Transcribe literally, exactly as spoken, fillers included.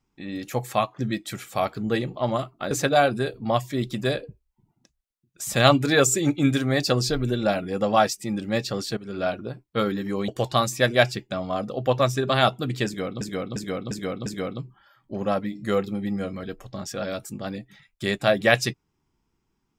e, çok farklı bir tür, farkındayım ama hani deselerdi Mafya ikide San Andreas'ı indirmeye çalışabilirlerdi ya da Vice City indirmeye çalışabilirlerdi. Öyle bir oyun. O potansiyel gerçekten vardı. O potansiyeli ben hayatımda bir kez gördüm. Gördüm, gördüm, gördüm, gördüm. Uğur abi gördü mü bilmiyorum öyle potansiyel hayatında. Hani G T A gerçekten